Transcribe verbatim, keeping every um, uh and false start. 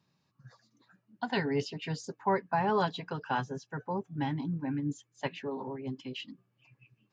Other researchers support biological causes for both men and women's sexual orientation.